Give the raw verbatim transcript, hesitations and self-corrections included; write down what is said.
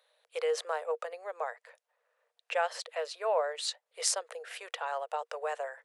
It is my opening remark. Just as yours is something futile about the weather.